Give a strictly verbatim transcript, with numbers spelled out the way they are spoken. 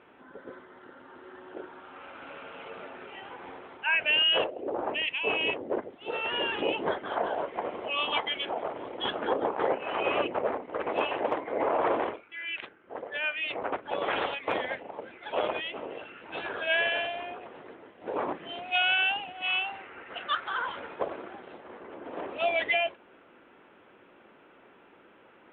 Hi, Bella. Say hi. Oh, my goodness.